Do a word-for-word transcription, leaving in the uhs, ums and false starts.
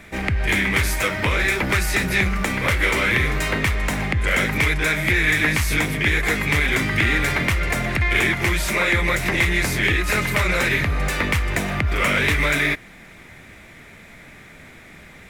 И мы с тобою посидим, поговорим, как мы доверились судьбе, как мы любили. И пусть в моем окне не светят фонари твои молитвы.